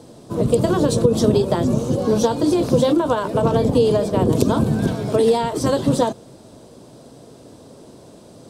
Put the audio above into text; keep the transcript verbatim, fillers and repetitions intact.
Aquesta és la responsabilitat. Nosaltres ja hi posem la, la valentia i les ganes, no? Però ja s'ha de posar